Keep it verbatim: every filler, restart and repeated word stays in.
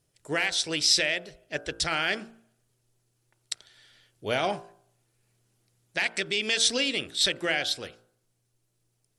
Grassley said at the time. Well, that could be misleading, said Grassley.